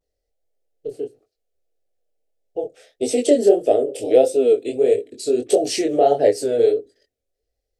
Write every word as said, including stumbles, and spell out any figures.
哦，你去健身房主要是因为是重训吗？还是